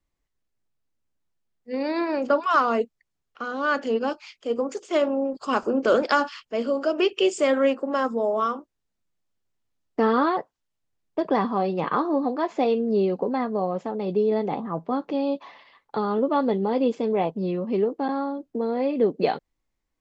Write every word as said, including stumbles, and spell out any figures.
Ừ, đúng rồi. À, thì có thì cũng thích xem khoa học viễn tưởng. À, vậy Hương có biết cái series của Marvel không? Có, tức là hồi nhỏ Hương không có xem nhiều của Marvel, sau này đi lên đại học á cái ờ, lúc đó mình mới đi xem rạp nhiều thì lúc đó mới được dẫn